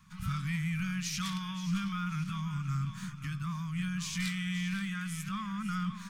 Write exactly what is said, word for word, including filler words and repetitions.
فقیر شاه مردانم، گدای شیر یزدانم.